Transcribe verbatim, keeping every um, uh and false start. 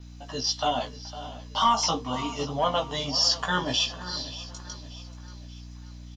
at this time, possibly in one of these skirmishes.